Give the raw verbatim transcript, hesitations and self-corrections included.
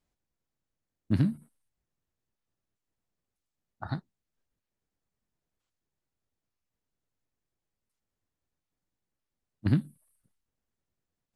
Ujú. Ajá. Ujú.